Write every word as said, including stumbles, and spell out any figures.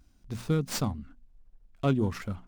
The third son, Alyosha.